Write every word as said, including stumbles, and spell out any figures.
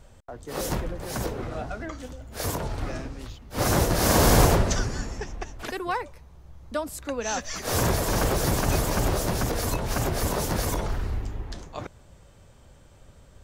Çele çele çele. Gelmiş. Good work. Don't screw it up.